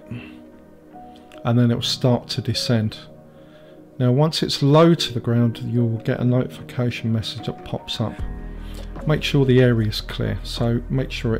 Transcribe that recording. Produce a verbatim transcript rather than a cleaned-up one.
and then it will start to descend. Now once it's low to the ground, you'll get a notification message that pops up. Make sure the area is clear, so make sure